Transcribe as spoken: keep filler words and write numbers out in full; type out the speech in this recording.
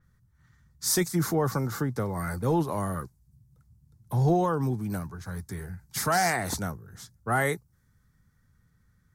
sixty-four from the free throw line. Those are horror movie numbers right there. Trash numbers, right?